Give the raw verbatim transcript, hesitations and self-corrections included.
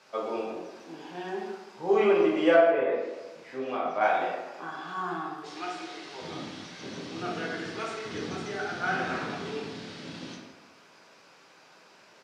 Agongo. Mhm. Huyu ni bibi yake Juma Bale. Aha. Una